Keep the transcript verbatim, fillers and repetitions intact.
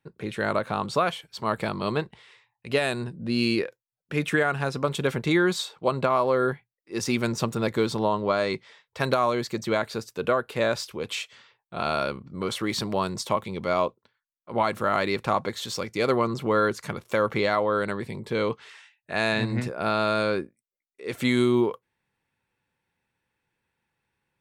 patreon.com slash smartcom Again, the Patreon has a bunch of different tiers. one dollar is even something that goes a long way. ten dollars gets you access to the Darkcast, which uh, most recent ones talking about a wide variety of topics, just like the other ones where it's kind of therapy hour and everything too. And mm-hmm. uh, if you